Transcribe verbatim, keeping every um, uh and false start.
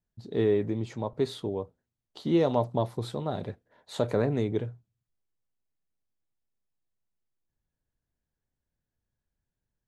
eh, demitiu uma pessoa que é uma, uma funcionária, só que ela é negra.